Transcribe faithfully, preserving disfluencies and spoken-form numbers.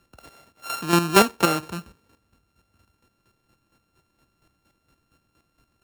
свинья пеппа